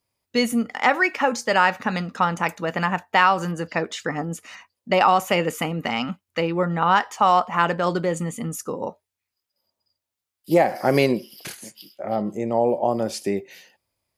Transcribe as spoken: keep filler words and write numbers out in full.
business, every coach that I've come in contact with, and I have thousands of coach friends, they all say the same thing. They were not taught how to build a business in school. Yeah. I mean, um, in all honesty,